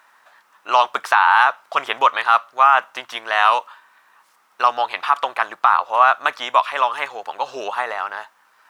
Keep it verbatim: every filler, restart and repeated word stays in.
ลองปรึกษาคนเขียนบทไหมครับว่าจริงๆแล้วเรามองเห็นภาพตรงกันหรือเปล่าเพราะว่าเมื่อกี้บอกให้ร้องให้โหผมก็โหให้แล้วนะ